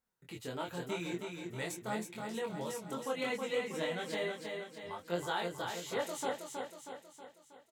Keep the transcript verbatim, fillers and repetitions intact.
Kitchener खातीर मेस्तान कितले मस्त पर्याय दिले डिझायनाचे. म्हाका जाय तशेच आसात.